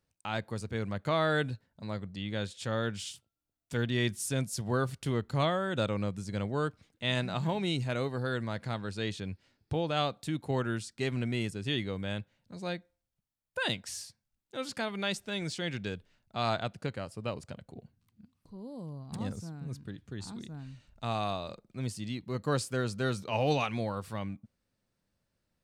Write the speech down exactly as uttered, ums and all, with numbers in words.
I, of course, I pay with my card. I'm like, well, do you guys charge thirty-eight cents worth to a card? I don't know if this is going to work. And a homie had overheard my conversation, pulled out two quarters, gave them to me, and says, here you go, man. I was like, thanks. It was just kind of a nice thing the stranger did uh, at the cookout, so that was kind of cool. Cool. Awesome. Yeah, it was, it was pretty pretty awesome. sweet. Uh, let me see. Do you, of course, there's there's a whole lot more from